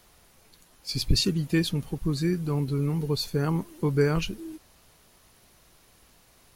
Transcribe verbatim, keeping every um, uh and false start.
Ces spécialités sont proposées dans de nombreuses fermes, auberges,